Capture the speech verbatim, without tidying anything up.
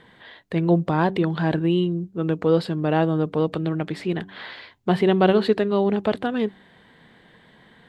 Tengo un patio, un jardín donde puedo sembrar, donde puedo poner una piscina. Más sin embargo, si tengo un apartamento,